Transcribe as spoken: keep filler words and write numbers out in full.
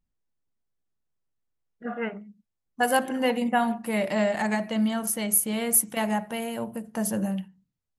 Ok. Estás a aprender então o quê? Eh, H T M L, C S S, P H P, ou o que é que estás a dar?